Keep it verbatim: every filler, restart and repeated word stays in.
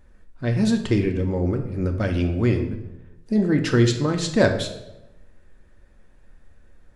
I hesitated a moment in the biting wind, then retraced my steps.